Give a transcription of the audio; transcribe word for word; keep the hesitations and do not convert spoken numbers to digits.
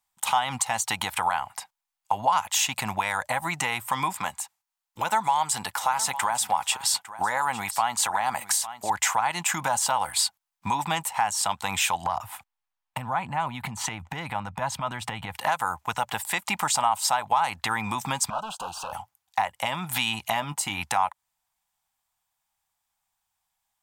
time-tested gift around. A watch she can wear every day for movement. Whether mom's into classic dress watches, rare and refined ceramics, or tried-and-true bestsellers, Movement has something she'll love. And right now, you can save big on the best Mother's Day gift ever with up to fifty percent off site-wide during Movement's Mother's Day sale at M V M T dot com.